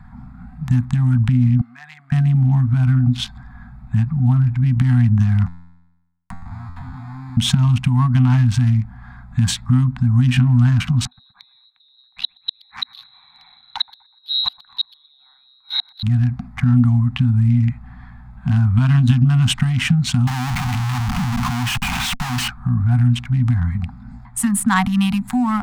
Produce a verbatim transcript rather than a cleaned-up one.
that there would be many, many more veterans that wanted to be buried there. Themselves to organize a this group, the Regional National get it turned over to the uh, Veterans Administration, so space for veterans to be buried. Since nineteen eighty-four,